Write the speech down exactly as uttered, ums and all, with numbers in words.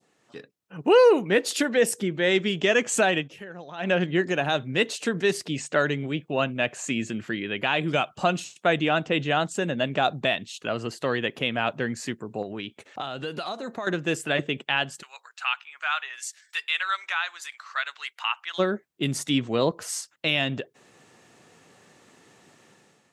Woo! Mitch Trubisky, baby. Get excited, Carolina. You're going to have Mitch Trubisky starting week one next season for you. The guy who got punched by Deontay Johnson and then got benched. That was a story that came out during Super Bowl week. Uh, the, the other part of this that I think adds to what we're talking about is the interim guy was incredibly popular in Steve Wilks. And